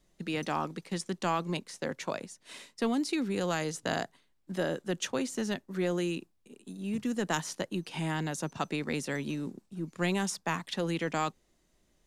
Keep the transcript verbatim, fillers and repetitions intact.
to be a dog because the dog makes their choice. So once you realize that the the choice isn't really, you do the best that you can as a puppy raiser. You you bring us back to Leader Dog.